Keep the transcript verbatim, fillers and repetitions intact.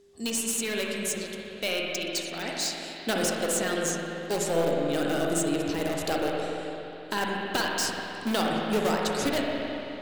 necessarily considered bad debt, right? No, it sounds awful, you know, obviously you've paid off double. Um, but no, you're right. Credit